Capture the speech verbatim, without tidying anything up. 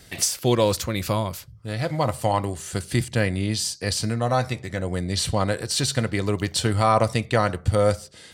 It's four dollars twenty-five. Yeah, they haven't won a final for fifteen years, Essendon. I don't think they're going to win this one. It's just going to be a little bit too hard. I think going to Perth,